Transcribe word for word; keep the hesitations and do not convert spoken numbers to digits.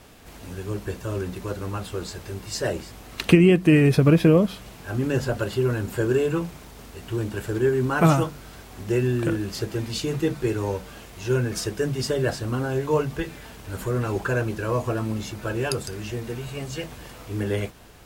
el golpe de Estado del veinticuatro de marzo del setenta y seis. ¿Qué día te desaparece vos? A mí me desaparecieron en febrero, estuve entre febrero y marzo ah, del claro. setenta y siete, pero yo en el setenta y seis, la semana del golpe, me fueron a buscar a mi trabajo a la municipalidad, a los servicios de inteligencia, y me les